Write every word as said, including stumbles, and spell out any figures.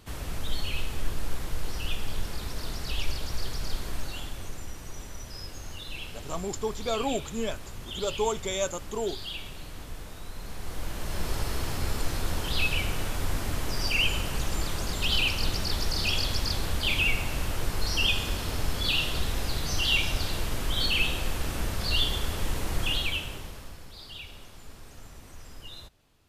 Да потому что у тебя рук нет. У тебя только этот труд.